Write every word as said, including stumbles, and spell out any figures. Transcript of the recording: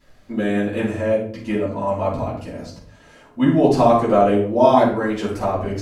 man, and had to get him on my podcast. We will talk about a wide range of topics.